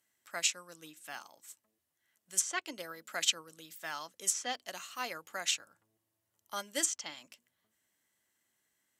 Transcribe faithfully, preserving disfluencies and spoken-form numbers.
pressure relief valve. The secondary pressure relief valve is set at a higher pressure. On this tank,